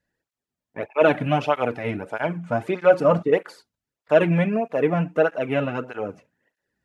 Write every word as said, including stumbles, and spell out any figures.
اعتبرها كأنها شجرة عيلة، فاهم؟ ففي دلوقتي ار تي اكس خارج منه تقريبا ثلاث اجيال لغايه دلوقتي.